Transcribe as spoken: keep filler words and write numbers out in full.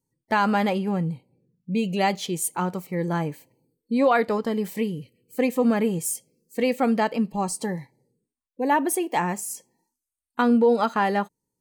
Tama na iyon. Be glad she's out of your life. You are totally free. Free from Maris. Free from that imposter. Wala ba sa itaas? Ang buong akala